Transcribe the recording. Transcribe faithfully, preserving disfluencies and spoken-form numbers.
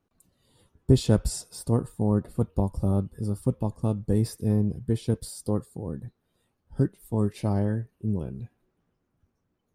Bishop's Stortford Football Club is a football club based in Bishop's Stortford, Hertfordshire, England.